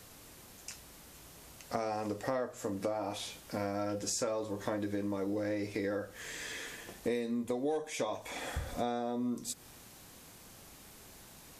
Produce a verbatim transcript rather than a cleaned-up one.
and apart from that, uh, the cells were kind of in my way here in the workshop. Um,